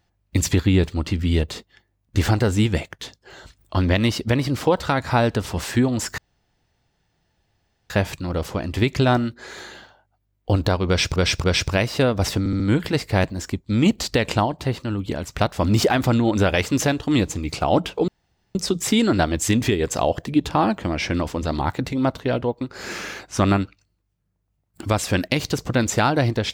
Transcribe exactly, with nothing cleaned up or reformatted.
inspiriert, motiviert, die Fantasie weckt. Und wenn ich, wenn ich einen Vortrag halte vor Führungskräften oder vor Entwicklern und darüber spr- spr- spreche, was für Möglichkeiten es gibt mit der Cloud-Technologie als Plattform, nicht einfach nur unser Rechenzentrum jetzt in die Cloud umzuziehen und damit sind wir jetzt auch digital, können wir schön auf unser Marketingmaterial drucken, sondern was für ein echtes Potenzial dahinter